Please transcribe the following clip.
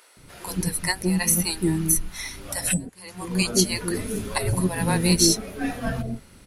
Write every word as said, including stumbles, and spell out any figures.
ngo Tuff Gang yarasenyutse, Tuff Gang harimo urwikekwe ariko barababeshya.